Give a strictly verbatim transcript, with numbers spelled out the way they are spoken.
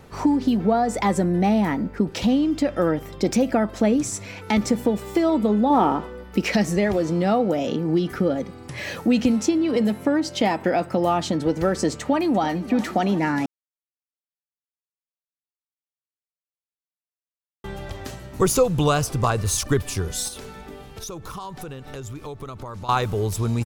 who he was as a man who came to earth to take our place and to fulfill the law, because there was no way we could. We continue in the first chapter of Colossians with verses twenty-one through twenty-nine. We're so blessed by the Scriptures, so confident as we open up our Bibles when we